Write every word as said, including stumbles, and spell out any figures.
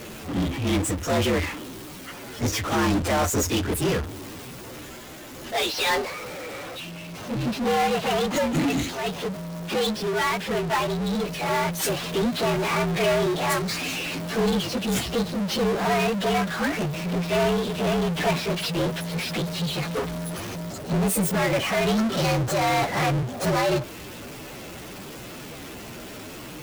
It's a pleasure, Mister Klein, to also speak with you. Hi, Sean. I'd like to thank you, Rod, for inviting me to, uh, to speak, and I'm very um, pleased to be speaking to uh, Dan Horton. It's very, very impressive to be able to speak to you. And this is Margaret Harding, and uh, I'm delighted